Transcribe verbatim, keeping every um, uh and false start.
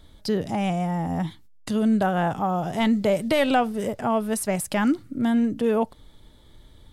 Du är grundare av en del av, av Sveskan, men du är också